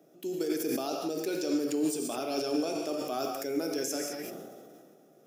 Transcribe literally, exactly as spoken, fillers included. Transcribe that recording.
तू मेरे से बात मत कर, जब मैं जोन से बाहर आ जाऊंगा तब बात करना। जैसा कि